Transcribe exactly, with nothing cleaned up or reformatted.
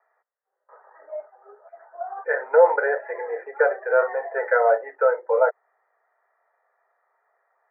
El nombre significa literalmente caballito en polaco.